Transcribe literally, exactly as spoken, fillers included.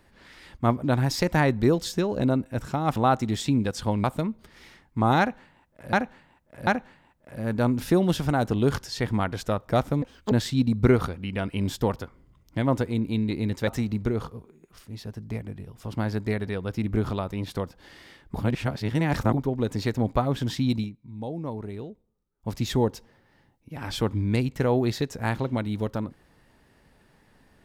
Maar dan zet hij het beeld stil en dan het gaaf laat hij dus zien dat is gewoon Gotham. Maar, er, er, uh, dan filmen ze vanuit de lucht, zeg maar, de stad Gotham. En dan zie je die bruggen die dan instorten. He, want in, in, de, in het tweede die brug... Of is dat het derde deel? Volgens mij is het derde deel dat hij die bruggen laat instorten. Maar je zich in echt goed opletten. Zet hem op pauze en dan zie je die monorail. Of die soort... Ja, een soort metro is het eigenlijk. Maar die wordt dan...